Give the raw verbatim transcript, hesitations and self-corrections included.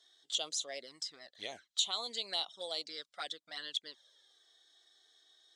jumps right into it. Yeah. Challenging that whole idea of project management.